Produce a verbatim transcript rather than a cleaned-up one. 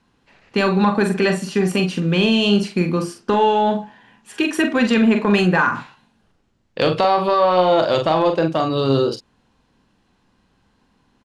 Tem alguma coisa que ele assistiu recentemente, que gostou? O que, que você podia me recomendar? Eu tava, eu tava tentando